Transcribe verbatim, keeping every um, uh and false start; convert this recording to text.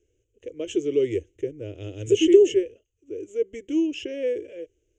מה שזה לא יהיה, כן? זה בידור. ש... זה בידור ש...